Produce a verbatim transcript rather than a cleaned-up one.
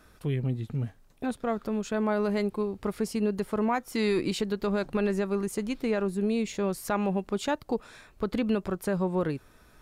твоїми дітьми? Ну, справа в тому, що я маю легеньку професійну деформацію, і ще до того, як в мене з'явилися діти, я розумію, що з самого початку потрібно про це говорити.